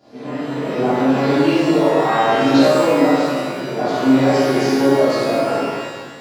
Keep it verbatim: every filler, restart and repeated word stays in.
La comunidad a las comunidades que les puedo participar.